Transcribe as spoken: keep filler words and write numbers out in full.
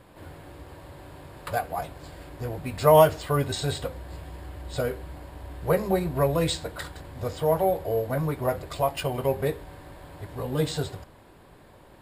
that way. There will be drive through the system. So when we release the, the throttle, or when we grab the clutch a little bit, it releases the